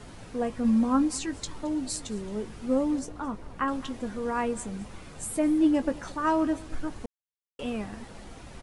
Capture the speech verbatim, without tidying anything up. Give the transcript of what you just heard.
Like a monster toadstool, it rose up out of the horizon, sending up a cloud of purple in the air.